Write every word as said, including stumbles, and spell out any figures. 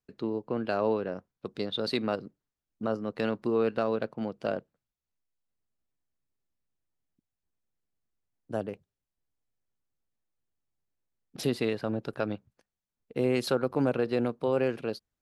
que tuvo con la obra. Lo pienso así, más, más no que no pudo ver la obra como tal. Dale. Sí, sí, eso me toca a mí. Eh, solo comer relleno por el resto.